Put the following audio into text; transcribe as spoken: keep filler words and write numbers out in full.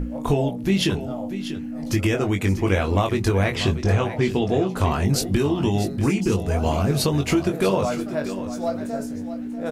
called Vision. Together we can put our love into action to help people of all kinds build or rebuild their lives on the truth of God.